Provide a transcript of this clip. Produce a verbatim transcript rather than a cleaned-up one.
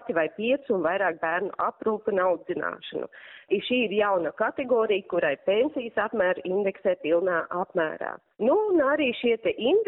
vai piecu un vairāk bērnu aprūpi un audzināšanu. Šī ir jauna kategorija, kurai pensijas apmēru indeksē pilnā apmērā. Nu, un arī šie te indeksi